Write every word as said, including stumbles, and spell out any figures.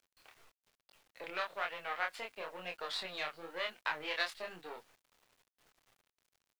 Erlojuaren orratzek eguneko zein ordu den adierazten du.